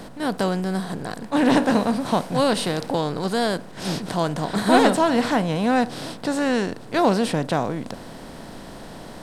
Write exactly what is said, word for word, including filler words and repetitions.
没有德文真的很难，我觉得德文好难。我有学过，我真的、嗯、头很痛，而且超级汗颜，因为就是因为我是学教育的，